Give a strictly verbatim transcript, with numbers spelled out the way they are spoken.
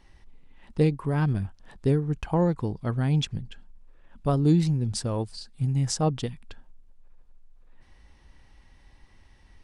their grammar, their rhetorical arrangement, by losing themselves in their subject.